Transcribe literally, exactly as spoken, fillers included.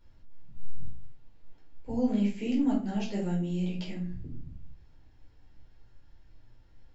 полный фильм однажды в америке